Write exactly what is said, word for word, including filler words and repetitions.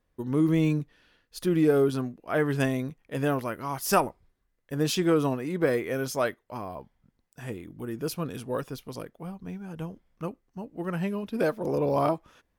we're moving studios and everything. And then I was like, oh, sell them. And then she goes on eBay and it's like, uh, hey, Woody, this one is worth this. I was like, well, maybe I don't. Nope. Nope. We're going to hang on to that for a little while.